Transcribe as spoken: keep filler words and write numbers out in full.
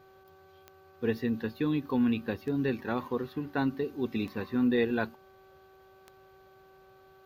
Presentación y comunicación del trabajo resultante, utilización de la